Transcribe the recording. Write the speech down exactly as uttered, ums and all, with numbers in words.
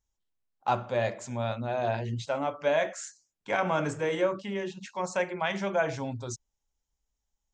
Apex, mano. É, a gente tá no Apex, que, ah, mano, isso daí é o que a gente consegue mais jogar junto, assim.